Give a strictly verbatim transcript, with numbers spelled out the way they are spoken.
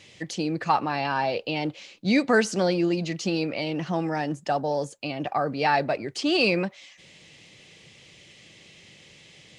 your team caught my eye. And you personally, you lead your team in home runs, doubles, and R B I, but your team